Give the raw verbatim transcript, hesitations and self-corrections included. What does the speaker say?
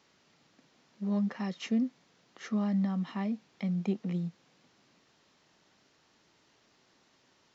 Wong Kah Chun Chua Nam Hai and Dick Lee